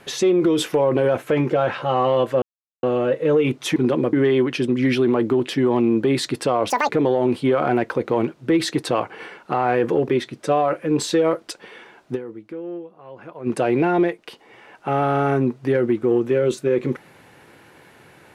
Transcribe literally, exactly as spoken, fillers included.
Same goes for now. I think I have a Uh, L A two up my U A, which is usually my go-to on bass guitar. So I come along here and I click on bass guitar. I've all bass guitar insert. There we go. I'll hit on dynamic, and there we go. There's the